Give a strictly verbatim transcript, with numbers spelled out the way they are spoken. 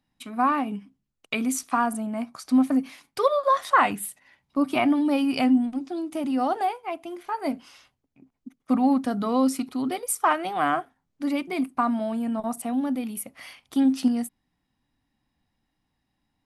Vai, eles fazem, né? Costuma fazer. Tudo lá faz. Porque é no meio, é muito no interior, né? Aí tem que fazer. Fruta, doce, tudo eles fazem lá do jeito deles. Pamonha, nossa, é uma delícia. Quentinha.